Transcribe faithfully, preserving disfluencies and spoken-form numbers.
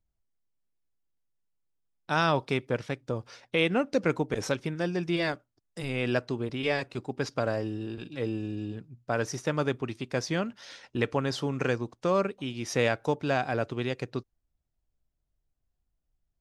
Ah, ok, perfecto. Eh, no te preocupes, al final del día, eh, la tubería que ocupes para el, el- para el sistema de purificación, le pones un reductor y se acopla a la tubería que tú